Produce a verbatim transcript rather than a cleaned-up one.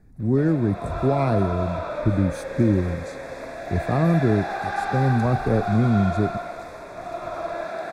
We're required to do spirits. If I understand what that means, it